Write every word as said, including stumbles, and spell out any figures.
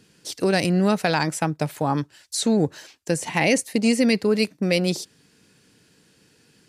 oder in nur verlangsamter Form zu. Das heißt, für diese Methodik, wenn ich